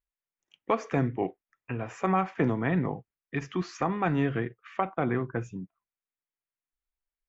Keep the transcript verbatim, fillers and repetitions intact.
Post tempo la sama fenomeno estus sammaniere fatale okazinta.